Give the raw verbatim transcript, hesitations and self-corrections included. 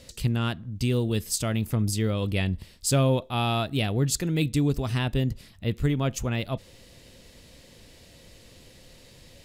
cannot deal with starting from zero again. So uh, yeah, we're just gonna make do with what happened. I pretty much when I up